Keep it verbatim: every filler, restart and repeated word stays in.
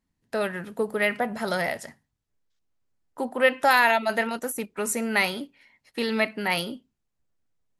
তোর কুকুরের পেট ভালো হয়ে যায়। কুকুরের তো আর আমাদের মতো সিপ্রোসিন নাই, ফিলমেট নাই।